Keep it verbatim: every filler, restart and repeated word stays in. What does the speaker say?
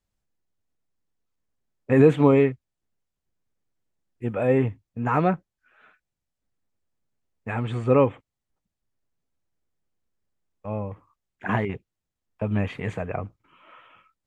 ايه ده اسمه ايه؟ يبقى ايه، النعامة؟ يعني مش الزرافة؟ اه. تحية. طب ماشي، اسأل يا عم.